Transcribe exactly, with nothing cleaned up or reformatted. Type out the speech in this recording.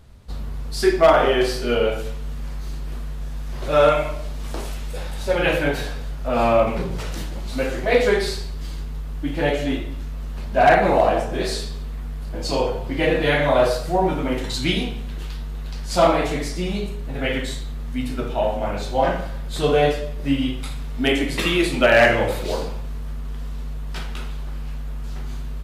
Sigma is uh, uh, semi-definite um, symmetric matrix. We can actually diagonalize this, and so we get a diagonalized form of the matrix V, some matrix D, and the matrix V to the power of minus one, so that the matrix D is in diagonal form.